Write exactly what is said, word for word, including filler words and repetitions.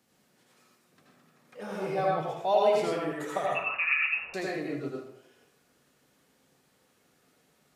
You have all these on your car, sink into the